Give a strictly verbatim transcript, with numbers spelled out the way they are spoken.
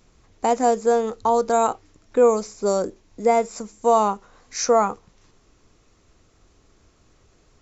better than older girls, that's for sure.